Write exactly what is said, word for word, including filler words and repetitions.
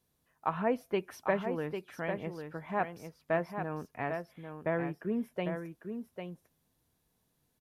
A high-stakes specialist train is perhaps best known as Barry Greenstein's